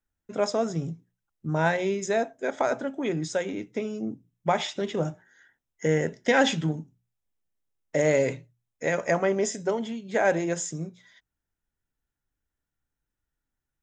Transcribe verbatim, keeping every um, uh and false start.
entrar sozinho. Mas é, é, é tranquilo, isso aí tem bastante lá. É, tem as dunas. É, é, é uma imensidão de, de areia, assim.